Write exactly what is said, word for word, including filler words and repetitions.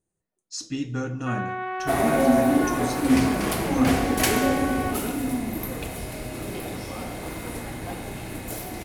Speedbird nine, two nine two seven one.